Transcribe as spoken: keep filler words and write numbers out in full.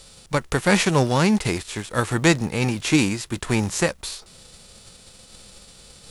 But professional wine tasters are forbidden any cheese between sips.